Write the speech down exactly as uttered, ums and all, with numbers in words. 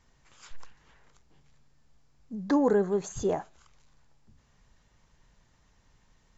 дуры вы все!